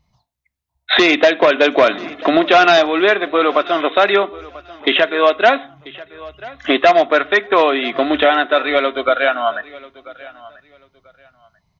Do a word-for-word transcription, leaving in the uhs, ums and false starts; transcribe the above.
Sí, tal cual, tal cual. Con mucha ganas de volver después de lo pasado en Rosario, que ya quedó atrás. Estamos perfectos y con mucha ganas de estar arriba de la autocarrera nuevamente.